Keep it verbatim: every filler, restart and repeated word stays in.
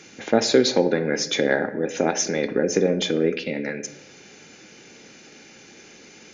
Professors holding this chair were thus made residentially canons.